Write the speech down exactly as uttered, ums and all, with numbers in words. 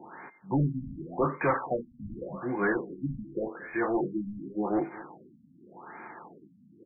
Bondy, Docteur Francis, Bourret, huit cent zéro zéro.